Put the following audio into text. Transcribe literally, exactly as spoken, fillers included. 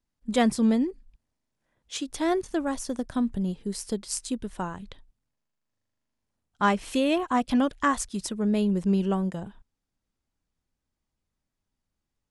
Gentlemen," she turned to the rest of the company, who stood stupefied, "I fear I cannot ask you to remain with me longer."